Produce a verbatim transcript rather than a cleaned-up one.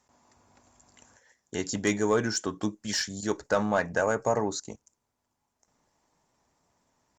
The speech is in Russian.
Я тебе говорю, что тупишь, ёпта мать, давай по-русски.